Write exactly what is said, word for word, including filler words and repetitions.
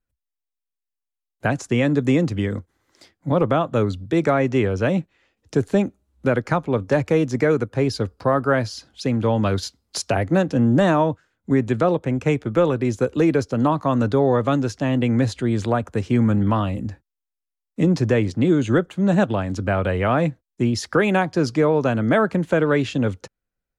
That's the end of the interview. What about those big ideas, eh? To think that a couple of decades ago the pace of progress seemed almost stagnant, and now we're developing capabilities that lead us to knock on the door of understanding mysteries like the human mind. In today's news, ripped from the headlines about A I, the Screen Actors Guild and American Federation of